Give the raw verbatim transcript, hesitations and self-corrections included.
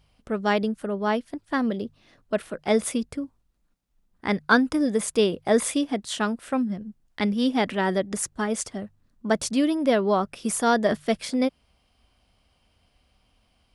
providing for a wife and family, but for Elsie too. And until this day, Elsie had shrunk from him, and he had rather despised her. But during their walk, he saw the affectionate